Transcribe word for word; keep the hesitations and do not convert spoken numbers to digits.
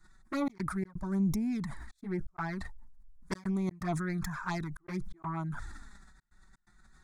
Very agreeable indeed, she replied, vainly endeavoring to hide a great yawn.